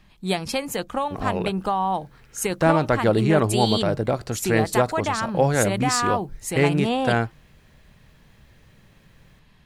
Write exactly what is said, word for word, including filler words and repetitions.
อย่างเช่นเสือโคร่งพันธุ์เบงกอลเสือโคร่งพันธุ์อินโดจีนเสือจากัวดำเสือดาวเสือแดง